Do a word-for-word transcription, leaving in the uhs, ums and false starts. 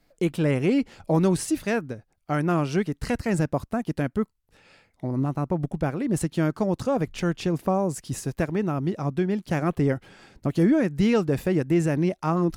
éclairé. On a aussi, Fred, un enjeu qui est très, très important, qui est un peu... On n'entend pas beaucoup parler, mais c'est qu'il y a un contrat avec Churchill Falls qui se termine en, en deux mille quarante et un. Donc, il y a eu un deal de fait il y a des années entre